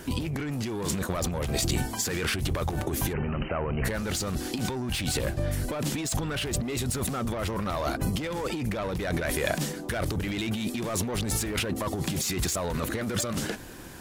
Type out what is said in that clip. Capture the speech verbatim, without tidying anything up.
и грандиозных возможностей. Совершите покупку в фирменном салоне Хендерсон и получите подписку на шесть месяцев на два журнала «Гео» и «Гала Биография», карту привилегий и возможность совершать покупки в сети салонов Хендерсон